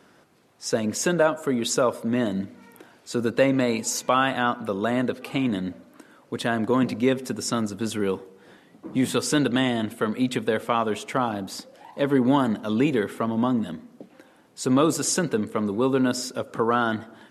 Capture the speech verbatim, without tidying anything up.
saying, "Send out for yourself men, so that they may spy out the land of Canaan, which I am going to give to the sons of Israel. You shall send a man from each of their fathers' tribes, every one a leader from among them." So Moses sent them from the wilderness of Paran